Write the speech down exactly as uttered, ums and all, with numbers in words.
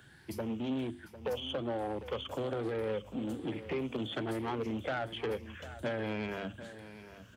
I bambini possono trascorrere il tempo insieme alle madri in carcere, eh,